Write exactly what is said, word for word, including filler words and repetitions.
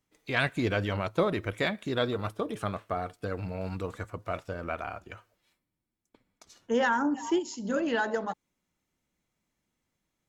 E anche i radioamatori, perché anche i radioamatori fanno parte, è un mondo che fa parte della radio. E anzi, signori radioamatori,